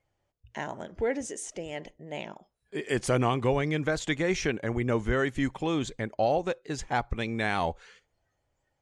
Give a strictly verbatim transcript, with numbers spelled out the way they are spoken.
Alan, where does it stand now? It's an ongoing investigation, and we know very few clues. And all that is happening now